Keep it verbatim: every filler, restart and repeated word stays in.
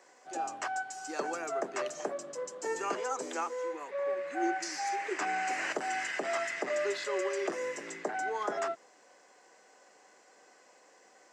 Yeah, yeah, whatever, bitch. Johnny, I'll knock you out cold. You will be official wave one.